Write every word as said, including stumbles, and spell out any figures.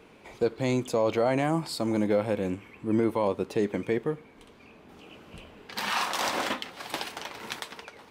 The paint's all dry now, so I'm going to go ahead and remove all the tape and paper.